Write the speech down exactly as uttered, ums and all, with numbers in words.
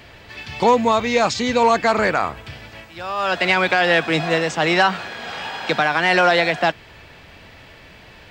¿Cómo había sido la carrera? Yo lo tenía muy claro desde el principio de salida, que para ganar el oro había que estar